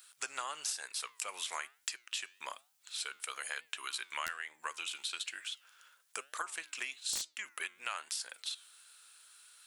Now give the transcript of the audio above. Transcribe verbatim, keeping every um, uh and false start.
The nonsense of fellows like Tip Chipmunk, said Featherhead to his admiring brothers and sisters. The perfectly stupid nonsense.